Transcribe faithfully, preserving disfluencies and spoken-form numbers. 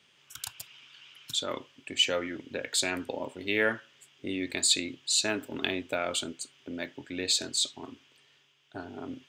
So to show you the example over here, here you can see sent on eight thousand, the MacBook listens on um,